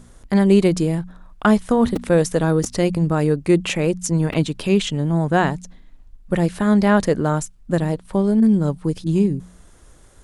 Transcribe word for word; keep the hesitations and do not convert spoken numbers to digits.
Annalita dear, I thought at first that I was taken by your good traits and your education and all that, but I found out at last that I had fallen in love with you.